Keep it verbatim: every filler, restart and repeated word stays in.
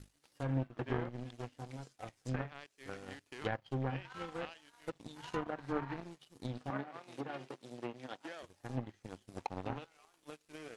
sosyal medyada gördüğümüz yaşamlar aslında e, gerçeği yansıyor ve hep iyi şeyler gördüğümüz için insanlar biraz da imreniyor açıkçası. Sen ne düşünüyorsun bu konuda?